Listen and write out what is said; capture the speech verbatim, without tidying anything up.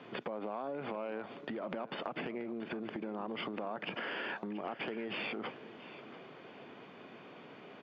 ist basal, weil die Erwerbsabhängigen sind, wie der Name schon sagt, abhängig